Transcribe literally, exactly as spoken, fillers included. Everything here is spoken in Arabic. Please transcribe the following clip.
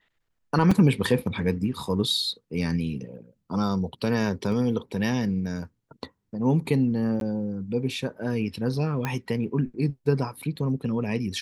انا عامه مش بخاف من الحاجات دي خالص يعني. انا مقتنع تمام الاقتناع ان يعني ممكن آه، باب الشقه يترزع، واحد تاني يقول ايه ده ده عفريت، وانا ممكن اقول عادي